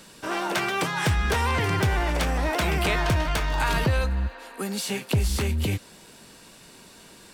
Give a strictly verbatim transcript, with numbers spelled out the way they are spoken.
When you shake it, shake it.